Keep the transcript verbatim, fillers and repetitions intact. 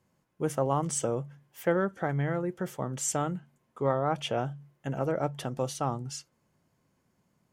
With Alonso, Ferrer primarily performed son, guaracha, and other up-tempo songs.